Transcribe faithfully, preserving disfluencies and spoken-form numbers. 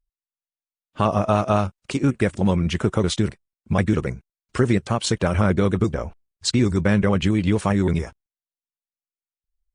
Ha ah ah ah, ki utgef lomom jikukogastug. My gudobing. Privyat top sikt out hi goga bugdo. Skiugu bandoa juid yulfayuingia.